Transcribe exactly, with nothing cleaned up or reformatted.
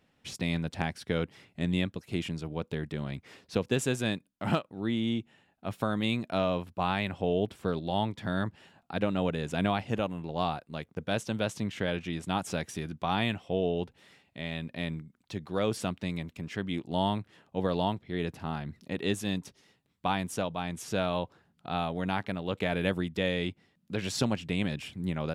understand the tax code and the implications of what they're doing. So if this isn't reaffirming of buy and hold for long term, I don't know what is. I know I hit on it a lot. Like, the best investing strategy is not sexy. It's buy and hold and and to grow something and contribute long over a long period of time. It isn't buy and sell, buy and sell. Uh, we're not going to look at it every day. There's just so much damage, you know, that